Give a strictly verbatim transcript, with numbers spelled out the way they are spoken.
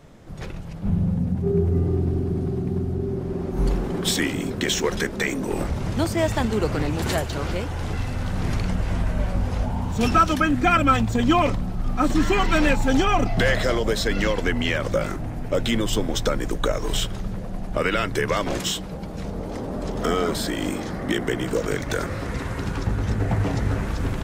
Sí, qué suerte tengo. No seas tan duro con el muchacho, ¿ok? ¡Soldado Ben Carmine, señor! ¡A sus órdenes, señor! Déjalo de señor de mierda. Aquí no somos tan educados. Adelante, vamos. Ah, sí. Bienvenido a Delta.